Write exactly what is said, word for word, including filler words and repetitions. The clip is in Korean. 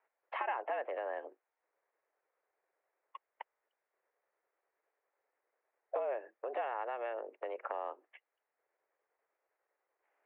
차를 안 타면 되잖아요. 네, 운전을 안 하면 되니까.